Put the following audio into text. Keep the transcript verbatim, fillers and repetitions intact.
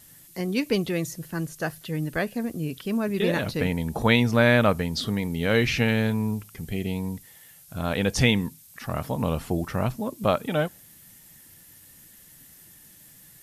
And you've been doing some fun stuff during the break, haven't you, Kim? What have you yeah, been up to? I've been in Queensland. I've been swimming in the ocean, competing uh, in a team triathlon, not a full triathlon, but, you know.